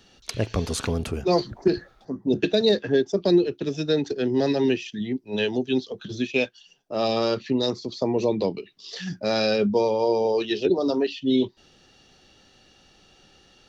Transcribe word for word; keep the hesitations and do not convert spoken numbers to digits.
Jak pan to skomentuje? No, pytanie, co pan prezydent ma na myśli, mówiąc o kryzysie finansów samorządowych? Bo jeżeli ma na myśli